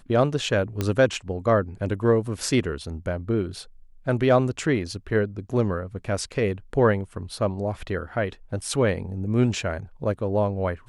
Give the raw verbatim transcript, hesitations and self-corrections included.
Beyond the shed was a vegetable garden and a grove of cedars and bamboos, and beyond the trees appeared the glimmer of a cascade pouring from some loftier height and swaying in the moonshine like a long white